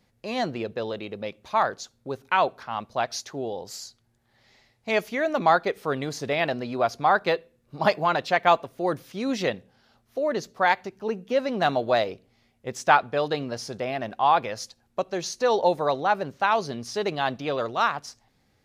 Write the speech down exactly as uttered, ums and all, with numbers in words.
and the ability to make parts without complex tools. Hey, if you're in the market for a new sedan in the U S market, might want to check out the Ford Fusion. Ford is practically giving them away. It stopped building the sedan in August, but there's still over eleven thousand sitting on dealer lots,